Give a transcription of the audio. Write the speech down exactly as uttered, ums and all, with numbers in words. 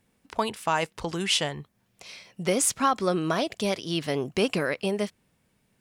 point five pollution. This problem might get even bigger in the